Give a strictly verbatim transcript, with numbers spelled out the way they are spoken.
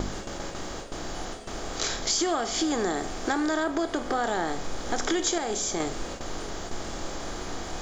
Все, Афина, нам на работу пора. Отключайся.